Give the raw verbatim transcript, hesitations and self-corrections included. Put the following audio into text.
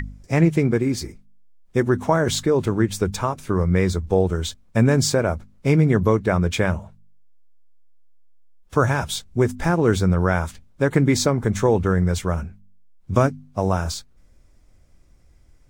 Anything but easy. It requires skill to reach the top through a maze of boulders, and then set up, aiming your boat down the channel. Perhaps, with paddlers in the raft, there can be some control during this run. But, alas,